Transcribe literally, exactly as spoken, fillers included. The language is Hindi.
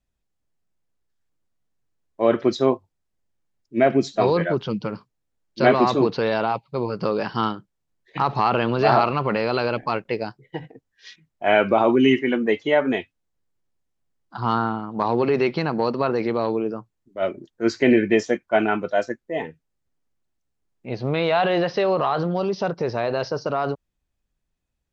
और पूछो। मैं पूछता हूँ और फिर अब। पूछूं थोड़ा। मैं चलो आप पूछूं। पूछो यार, आपका बहुत हो गया। हाँ, आप हार रहे हैं, मुझे बाह हारना पड़ेगा लग रहा है पार्टी का। अ, बाहुबली फिल्म देखी है आपने? हाँ, बाहुबली देखी ना, बहुत बार देखी बाहुबली तो। बाहुबली तो उसके निर्देशक का नाम बता सकते हैं? इसमें यार जैसे वो राजमौली सर थे शायद, एस एस राज।